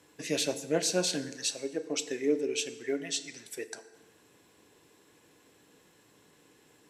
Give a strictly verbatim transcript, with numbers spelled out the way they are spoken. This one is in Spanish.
Consecuencias adversas en el desarrollo posterior de los embriones y del feto.